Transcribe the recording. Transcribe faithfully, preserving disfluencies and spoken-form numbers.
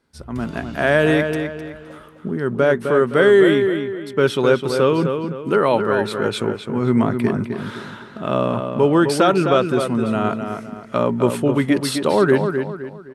I'm an addict. We are back for a very special episode. They're all very special. Who am I kidding? Uh, but we're excited about this one tonight. Uh, before we get started,